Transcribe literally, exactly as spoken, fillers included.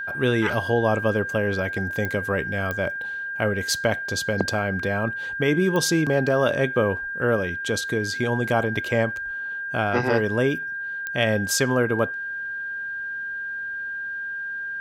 Not really a whole lot of other players I can think of right now that I would expect to spend time down. Maybe we'll see Mandela Egbo early, just because he only got into camp uh, mm-hmm. very late, and similar to what